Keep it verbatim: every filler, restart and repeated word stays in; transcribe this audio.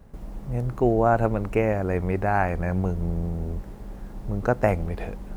งั้นกูว่าถ้ามันแก้อะไรไม่ได้นะมึงมึงก็แต่งไปเถอะ